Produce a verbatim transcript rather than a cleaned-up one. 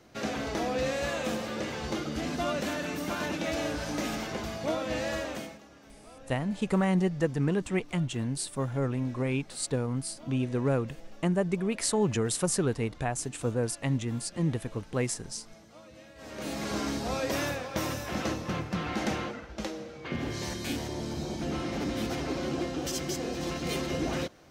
Then he commanded that the military engines for hurling great stones leave the road, and that the Greek soldiers facilitate passage for those engines in difficult places.